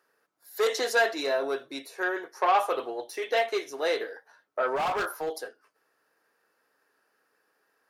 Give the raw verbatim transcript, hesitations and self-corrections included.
Fitch's idea would be turned profitable two decades later by Robert Fulton.